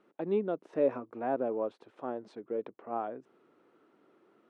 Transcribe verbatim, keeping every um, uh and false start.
I need not say how glad I was to find so great a prize.